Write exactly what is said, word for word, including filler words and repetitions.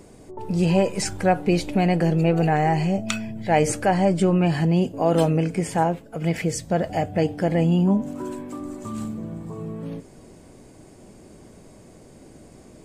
यह scrub paste मैंने घर में बनाया है, राइस का है, जो मैं हनी और रॉ मिल्क के साथ अपने फेस पर अप्लाई कर रही हूँ।